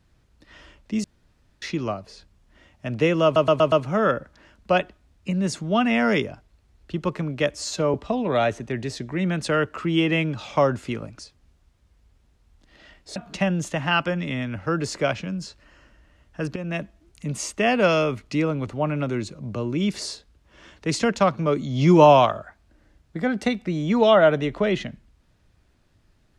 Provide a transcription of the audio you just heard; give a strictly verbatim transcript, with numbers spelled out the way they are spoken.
These she loves, and they love, love, love, love her. But in this one area, people can get so polarized that their disagreements are creating hard feelings. So what tends to happen in her discussions has been that instead of dealing with one another's beliefs, they start talking about you are. We got to take the you are out of the equation.